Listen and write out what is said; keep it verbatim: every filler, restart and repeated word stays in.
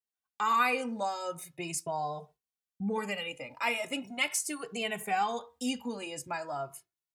I love baseball more than anything. I, I think next to the N F L, equally is my love